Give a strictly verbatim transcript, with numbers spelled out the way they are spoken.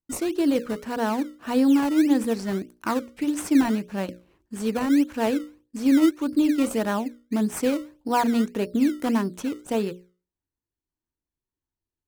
मोनसे गेलेफोथाराव हायुङारि नोजोरजों आउटफील्ड सिमानिफ्राय जिबानिफ्राय जिनै फुटनि गेजेराव मोनसे वार्निं ट्रेकनि गोनांथि जायो।